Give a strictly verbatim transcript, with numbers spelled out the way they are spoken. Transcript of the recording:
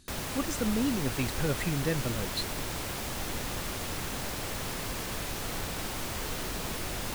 What is the meaning of these perfumed envelopes?